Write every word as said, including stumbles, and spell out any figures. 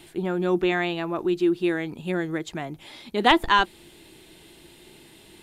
you know, no bearing on what we do here in here in Richmond. You know, that's up.